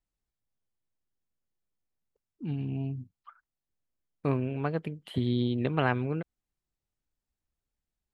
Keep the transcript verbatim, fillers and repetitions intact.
Ừm, ừ, marketing thì nếu mà làm